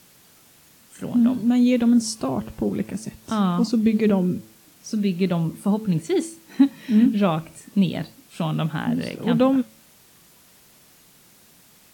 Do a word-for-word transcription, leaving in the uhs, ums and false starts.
från mm, dem. Man ger dem en start på olika sätt. Ja. Och så bygger de... Så bygger de förhoppningsvis mm. rakt ner från de här kanterna. Och de